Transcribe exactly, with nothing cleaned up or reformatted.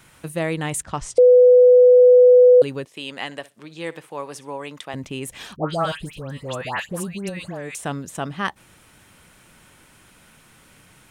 a very nice costume. Hollywood theme, and the year before was Roaring Twenties. A lot of people enjoy that. So we do encourage some some hat